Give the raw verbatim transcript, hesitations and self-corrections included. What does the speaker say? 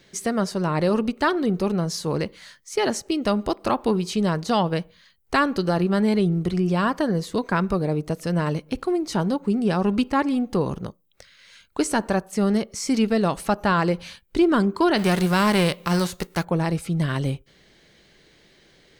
Il sistema solare, orbitando intorno al Sole, si era spinta un po' troppo vicina a Giove, tanto da rimanere imbrigliata nel suo campo gravitazionale e cominciando quindi a orbitargli intorno. Questa attrazione si rivelò fatale prima ancora di arrivare allo spettacolare finale.